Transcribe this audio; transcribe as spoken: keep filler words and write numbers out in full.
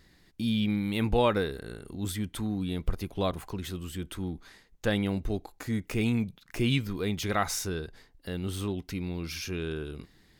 E embora os U dois, e em particular o vocalista dos U dois, tenham um pouco que caído, caído em desgraça uh, nos últimos uh,